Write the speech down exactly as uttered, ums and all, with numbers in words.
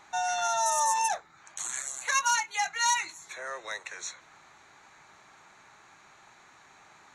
Come on, you blues! Terror wankers.